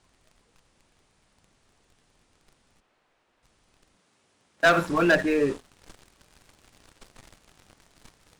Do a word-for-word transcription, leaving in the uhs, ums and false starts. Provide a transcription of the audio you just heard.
لا بس بقول لك ايه،